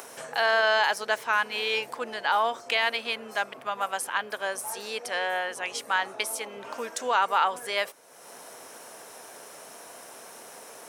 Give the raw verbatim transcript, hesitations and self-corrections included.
Äh, also da fahren die Kunden auch gerne hin, damit man mal was anderes sieht. Äh, sage ich mal, ein bisschen Kultur, aber auch sehr